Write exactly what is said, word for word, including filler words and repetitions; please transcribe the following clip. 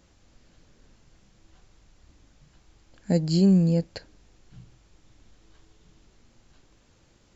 один нет